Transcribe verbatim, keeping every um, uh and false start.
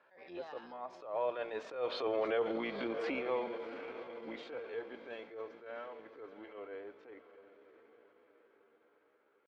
Yeah. It's a monster all in itself. So whenever we do T O, we shut everything else down because we know that it takes